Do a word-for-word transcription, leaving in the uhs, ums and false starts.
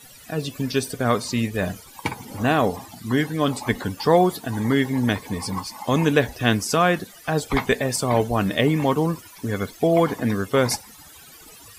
as you can just about see there. Now, moving on to the controls and the moving mechanisms. On the left hand side, as with the S R one A model, we have a forward and reverse